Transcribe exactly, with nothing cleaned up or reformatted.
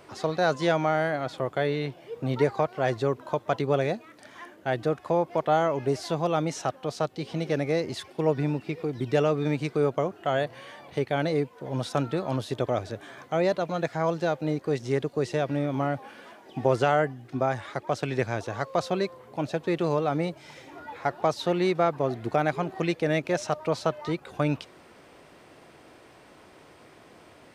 আচলতে আজি আমাৰ চৰকাৰী নিৰ্দেশত ৰাজ্য উৎসৱ পাতিব লাগে। ৰাজ্য উৎসৱ পতাৰ উদ্দেশ্য হ'ল আমি ছাত্ৰ ছাত্ৰীখিনি কেনেকৈ স্কুল অভিমুখী কৰি বিদ্যালয় অভিমুখী কৰিব পাৰোঁ, তাৰে সেইকাৰণে এই অনুষ্ঠানটো অনুষ্ঠিত কৰা হৈছে। আৰু ইয়াত আপোনাৰ দেখা হ'ল যে আপুনি কৈ যিহেতু কৈছে আপুনি আমাৰ বজাৰ বা শাক পাচলি দেখা হৈছে। শাক পাচলি কনচেপ্টটো এইটো হ'ল আমি শাক পাচলি বা দোকান এখন খুলি কেনেকৈ ছাত্ৰ ছাত্ৰীক সংখ্যা